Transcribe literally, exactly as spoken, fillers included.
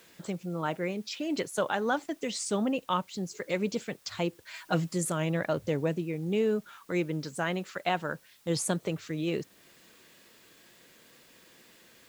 from the library and change it. So I love that there's so many options for every different type of designer out there, whether you're new or you've been designing forever, there's something for you.